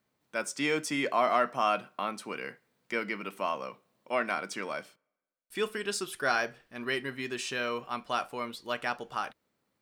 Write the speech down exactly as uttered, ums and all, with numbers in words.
That's D O T R R pod on Twitter. Go give it a follow. Or not, it's your life. Feel free to subscribe and rate and review the show on platforms like Apple Podcasts.